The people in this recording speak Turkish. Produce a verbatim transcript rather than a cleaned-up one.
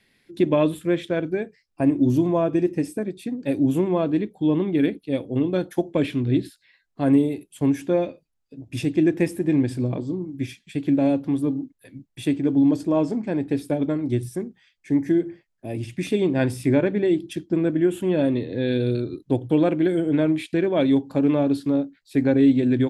ki bazı süreçlerde hani uzun vadeli testler için e, uzun vadeli kullanım gerek. E, onun da çok başındayız. Hani sonuçta bir şekilde test edilmesi lazım. Bir şekilde hayatımızda bir şekilde bulunması lazım ki hani testlerden geçsin. Çünkü e, hiçbir şeyin yani sigara bile ilk çıktığında biliyorsun yani e, doktorlar bile önermişleri var. Yok karın ağrısına sigara iyi gelir, yok